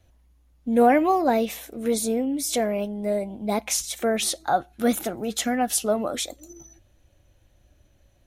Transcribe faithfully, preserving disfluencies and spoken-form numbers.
Normal life resumes during the next verse of with the return of slow motion.